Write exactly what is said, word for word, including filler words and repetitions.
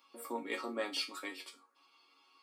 für um ihre Menschenrechte.